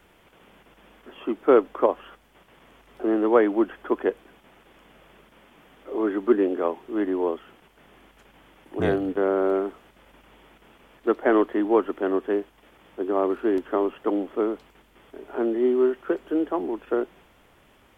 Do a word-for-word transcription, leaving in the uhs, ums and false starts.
a superb cross. And in the way Woods took it, it was a brilliant goal, it really was. Yeah. And uh, the penalty was a penalty. The guy was really Charles Stormford, and he was tripped and tumbled, so